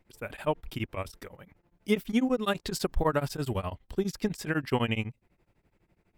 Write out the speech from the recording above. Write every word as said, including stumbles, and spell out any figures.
that help keep us going. If you would like to support us as well, please consider joining